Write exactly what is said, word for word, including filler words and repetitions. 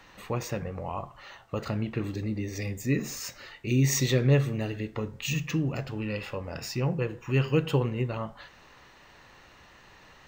fois sa mémoire. Votre ami peut vous donner des indices et si jamais vous n'arrivez pas du tout à trouver l'information, ben vous pouvez retourner dans